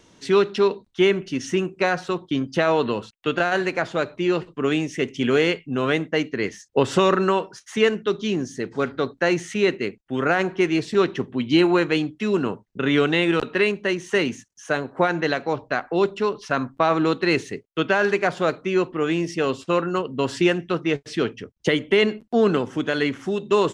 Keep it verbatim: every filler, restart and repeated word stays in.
dieciocho, Kemchi sin casos, Quinchao dos. Total de casos activos, provincia de Chiloé noventa y tres. Osorno ciento quince, Puerto Octay siete, Purranque dieciocho, Puyehue veintiuno, Río Negro treinta y seis, San Juan de la Costa ocho, San Pablo trece. Total de casos activos, provincia de Osorno doscientos dieciocho. Chaitén uno, Futaleufú dos,